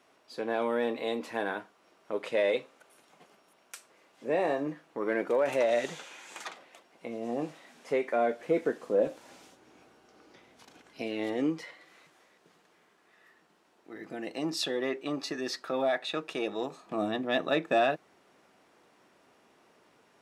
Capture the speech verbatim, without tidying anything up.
So now we're in antenna. Okay. Then we're going to go ahead and take our paper clip and we're going to insert it into this coaxial cable line right like that.